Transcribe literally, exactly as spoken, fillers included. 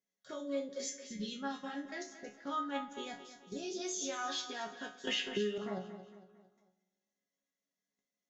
Folgen des Klimawandels bekommen wir jedes Jahr stärker zu spüren.